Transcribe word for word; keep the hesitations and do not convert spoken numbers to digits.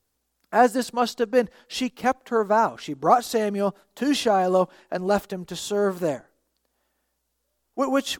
As this must have been, she kept her vow. She brought Samuel to Shiloh and left him to serve there. Which